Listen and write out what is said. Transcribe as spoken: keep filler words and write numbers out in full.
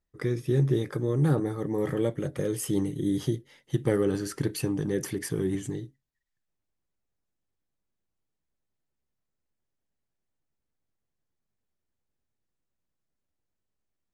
Que decían, dije como, no, mejor me ahorro la plata del cine y, y pago la suscripción de Netflix o Disney.